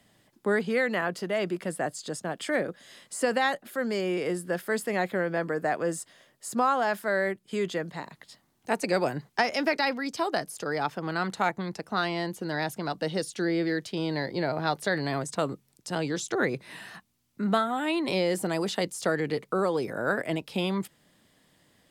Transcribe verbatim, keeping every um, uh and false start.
we're here now today because that's just not true. So that, for me, is the first thing I can remember that was small effort, huge impact. That's a good one. I, in fact, I retell that story often when I'm talking to clients and they're asking about the history of your teen or, you know, how it started, and I always tell tell your story. Mine is, and I wish I'd started it earlier, and it came